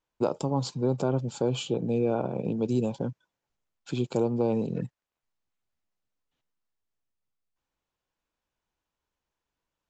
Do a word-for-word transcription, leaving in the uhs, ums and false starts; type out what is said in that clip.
لا طبعا اسكندريه انت عارف ما فيهاش، لان هي يعني مدينه، فاهم؟ مفيش الكلام ده يعني.